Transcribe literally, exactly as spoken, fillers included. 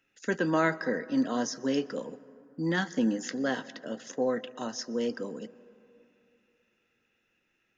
For the marker in Oswego, nothing is left of Fort Oswego.